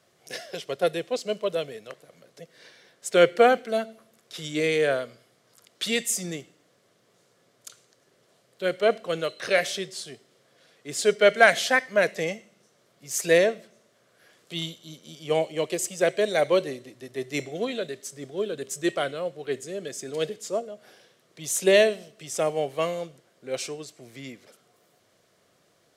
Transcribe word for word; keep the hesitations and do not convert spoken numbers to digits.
Je ne m'attendais pas, ce n'est même pas dans mes notes ce matin. C'est un peuple qui est euh, piétiné. C'est un peuple qu'on a craché dessus. Et ce peuple-là, à chaque matin, il se lève, puis ils, ils ont, ils ont qu'est-ce qu'ils appellent là-bas des, des, des débrouilles, là, des petits débrouilles, là, des petits dépanneurs, on pourrait dire, mais c'est loin de ça. Là. Puis ils se lèvent, puis ils s'en vont vendre leurs choses pour vivre.